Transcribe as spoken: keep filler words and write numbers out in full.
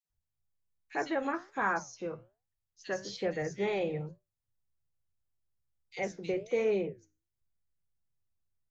Cadê uma fácil? Você assistia desenho? S B T?